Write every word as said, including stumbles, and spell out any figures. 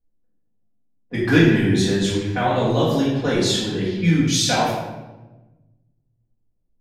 The good news is we found a lovely place with a huge south